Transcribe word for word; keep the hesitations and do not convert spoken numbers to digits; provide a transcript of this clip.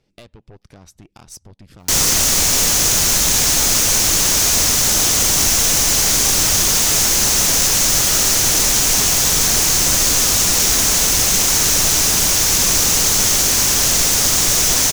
Apple Podcasty a Spotify.